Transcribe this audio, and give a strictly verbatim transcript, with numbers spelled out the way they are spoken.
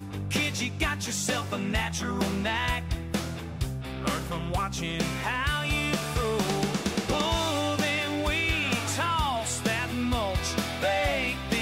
Kid, you got yourself a natural knack. Learn from watching how you throw. Oh, then we toss that mulch. Bake